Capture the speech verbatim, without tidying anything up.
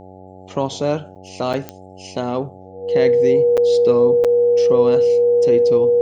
Prosser, llaeth, llaw, cegddu, stow, troell, teitl.